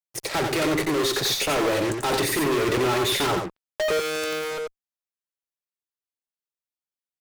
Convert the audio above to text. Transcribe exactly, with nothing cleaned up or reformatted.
tagion cynnwys cystrawen a diffiniwyd ymlaen llaw.